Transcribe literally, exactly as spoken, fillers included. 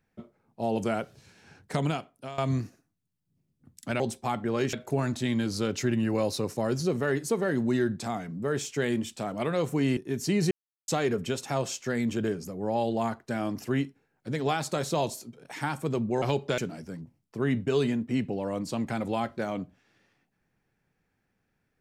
all of that coming up. Um, and holds population. Quarantine is uh, treating you well so far. This is a very, it's a very weird time, very strange time. I don't know if we, it's easy to sight of just how strange it is that we're all locked down. Three, I think last I saw, it's half of the world. I hope that, I think, three billion people are on some kind of lockdown.